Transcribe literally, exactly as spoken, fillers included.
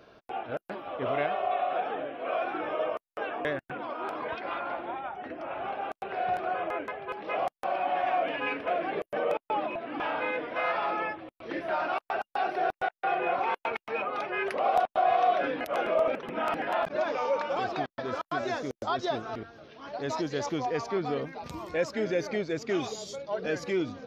Ivoirien. Excuse, excuse, excuse, excuse, excuse, excuse, excuse, excuse.